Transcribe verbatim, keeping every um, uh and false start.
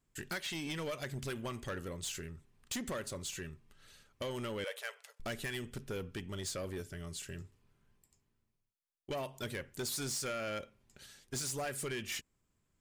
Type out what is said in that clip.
Actually, you know what? I can play one part of it on stream. Two parts on stream. Oh no, wait! I can't. I can't even put the Big Money Salvia thing on stream. Well, okay. This is uh, this is live footage